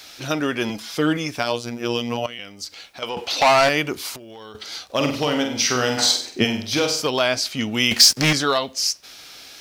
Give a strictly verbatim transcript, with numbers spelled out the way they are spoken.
one hundred thirty thousand Illinoisans have applied for unemployment insurance in just the last few weeks. These are outstanding.